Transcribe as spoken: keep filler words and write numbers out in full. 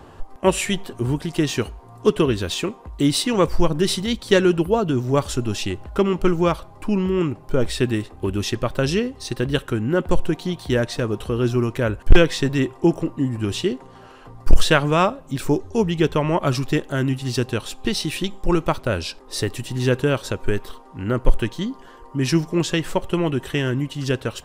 Ensuite, vous cliquez sur Autorisation, et ici on va pouvoir décider qui a le droit de voir ce dossier. Comme on peut le voir, tout le monde peut accéder au dossier partagé, c'est-à-dire que n'importe qui qui a accès à votre réseau local peut accéder au contenu du dossier. Pour Serva, il faut obligatoirement ajouter un utilisateur spécifique pour le partage. Cet utilisateur, ça peut être n'importe qui, mais je vous conseille fortement de créer un utilisateur